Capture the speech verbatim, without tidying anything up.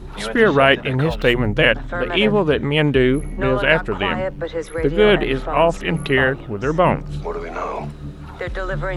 Speer writes in his statement that the evil that men do is after them. The good is oft interred with their bones. What do we know? They're delivering